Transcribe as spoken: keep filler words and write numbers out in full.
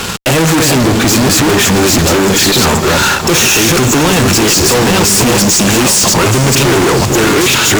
Every single piece of information is used. The shape of the lens is only a C N C size of material. There is